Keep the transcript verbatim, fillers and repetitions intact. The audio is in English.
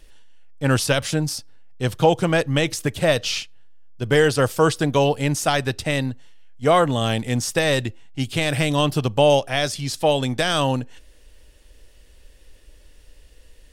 interceptions. If Cole Kmet makes the catch, the Bears are first and goal inside the ten-yard line. Instead, he can't hang on to the ball as he's falling down.